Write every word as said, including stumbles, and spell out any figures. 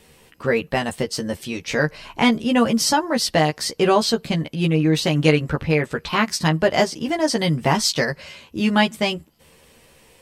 great benefits in the future. And, you know, in some respects, it also can, you know, you were saying getting prepared for tax time, but as even as an investor, you might think,